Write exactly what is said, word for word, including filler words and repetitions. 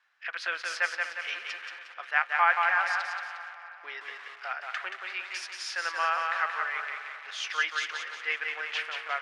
Episode seventy-eight of that podcast with uh, Twin Peaks Cinema covering the Straight Story, David Lynch film by